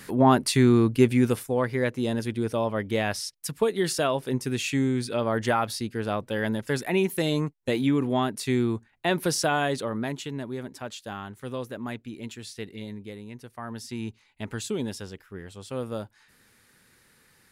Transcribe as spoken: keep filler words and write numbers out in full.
want to give you the floor here at the end, as we do with all of our guests, to put yourself into the shoes of our job seekers out there. And if there's anything that you would want to emphasize or mention that we haven't touched on for those that might be interested in getting into pharmacy and pursuing this as a career. So sort of the